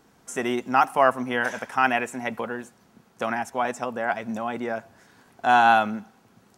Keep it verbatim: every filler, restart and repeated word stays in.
City, not far from here at the Con Edison headquarters. Don't ask why it's held there. I have no idea. Um,